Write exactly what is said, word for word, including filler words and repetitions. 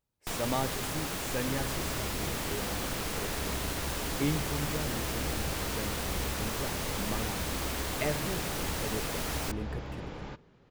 ꯁꯃꯥꯖ ꯑꯁꯤ ꯁꯟꯅ꯭ꯌꯥꯁꯤ ꯁꯥꯟꯇꯤ ꯀꯌꯥꯅ ꯍꯧꯔꯛꯈꯤ꯫ ꯏꯪ ꯀꯨꯝꯖꯥ ꯂꯤꯁꯤꯡ ꯑꯃ ꯆꯅꯤꯄꯥꯟ ꯍꯨꯝꯗ꯭ꯔꯥ ꯃꯉꯥꯗ ꯑꯦꯊꯦꯟꯁ ꯇꯔꯦꯠꯇ ꯂꯤꯡꯈꯠꯈꯤꯕꯅꯤ꯫